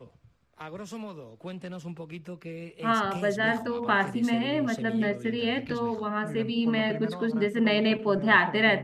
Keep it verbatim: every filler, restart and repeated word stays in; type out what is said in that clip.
A grosso modo, cuéntenos un poquito que हाँ बाजार तो पास ही में है, मतलब नर्सरी है, तो वहाँ से भी मैं कुछ कुछ जैसे नए नए पौधे आते रहते